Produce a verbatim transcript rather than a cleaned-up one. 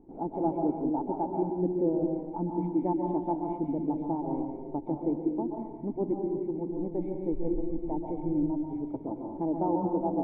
același lucru. Atâta timp cât am câștigat și acasă și în deplasare cu această echipă, nu pot decât să fiu mulțumită și să-i felicit pe acești minunați jucători, care dau încă o dată